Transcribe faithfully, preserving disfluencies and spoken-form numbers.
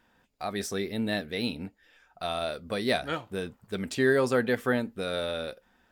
obviously in that vein. Uh, but yeah, no. the, the materials are different. The